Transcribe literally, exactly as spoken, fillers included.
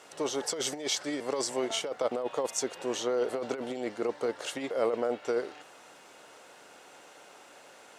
którzy coś wnieśli w rozwój świata, naukowcy, którzy wyodrębnili grupy krwi, elementy